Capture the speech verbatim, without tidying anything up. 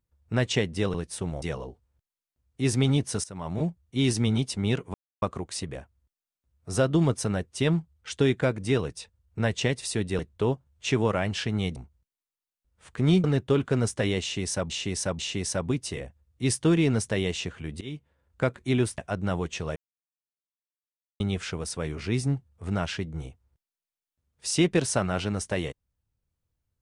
Начать делать с умом. Делал. Измениться самому и изменить мир вокруг себя. Задуматься над тем, что и как делать, начать все делать то, чего раньше не делал. В книге только настоящие сообщие события, истории настоящих людей, как иллюстрация одного человека, изменившего свою жизнь в наши дни. Все персонажи настоящие.